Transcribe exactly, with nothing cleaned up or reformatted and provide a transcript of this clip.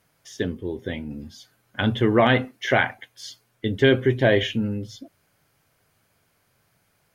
simple things, and to write tracts, interpretations,